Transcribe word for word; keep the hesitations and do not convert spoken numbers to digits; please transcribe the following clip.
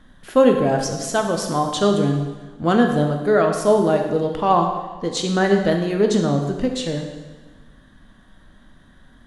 Photographs of several small children, one of them a girl so like little Paul that she might have been the original of the picture.